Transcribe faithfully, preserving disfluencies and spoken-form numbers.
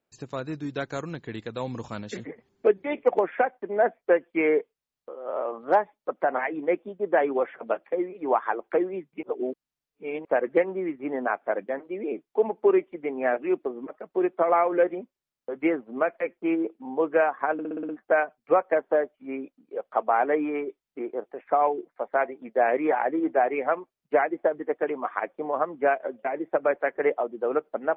استفادې دوی دا کارونه کړي که دا هم روښانه شي؟ په دې کې خو شک نشته چې غصب تنهایي نه کېږي، دا یوه شبکه وي، یوه حلقه وي، ځینې څرګندې وي ځینې ناڅرګندې وي. کوم پورې چې د نیازیو په ځمکه پورې تړاو لري، په دې ځمکه کې موږ هلته دوه کسه چې قباله یې د ارتشا او فساد اداري عالي ادارې هم جعلي ثابته کړې، محاکمو هم جعلي ثابته کړې او د دولت په